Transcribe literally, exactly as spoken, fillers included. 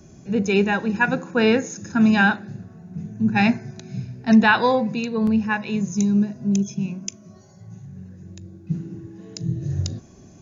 the day that we have a quiz coming up, okay? And that will be when we have a Zoom meeting.